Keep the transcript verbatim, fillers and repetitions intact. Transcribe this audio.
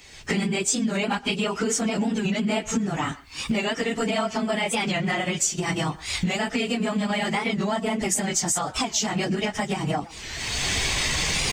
그는 내 진노의 막대기요 그 손에 몽둥이는 내 분노라. 내가 그를 보내어 경건하지 아니한 나라를 치게 하며 내가 그에게 명령하여 나를 노하게 한 백성을 쳐서 탈취하며 노력하게 하며